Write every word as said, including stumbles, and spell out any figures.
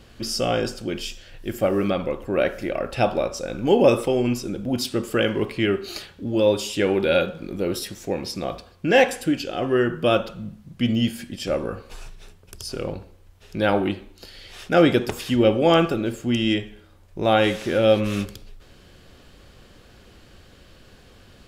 sized, which, if I remember correctly, are tablets and mobile phones in the Bootstrap framework here, will show that those two forms not next to each other, but beneath each other. So now we now we get the view I want, and if we like um,